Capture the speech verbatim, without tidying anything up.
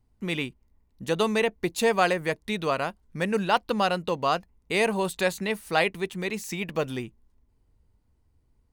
ਮਿਲੀ ਜਦੋਂ ਮੇਰੇ ਪਿੱਛੇ ਵਾਲੇ ਵਿਅਕਤੀ ਦੁਆਰਾ ਮੈਨੂੰ ਲੱਤ ਮਾਰਨ ਤੋਂ ਬਾਅਦ ਏਅਰ ਹੋਸਟੈਸ ਨੇ ਫਲਾਈਟ ਵਿੱਚ ਮੇਰੀ ਸੀਟ ਬਦਲੀ।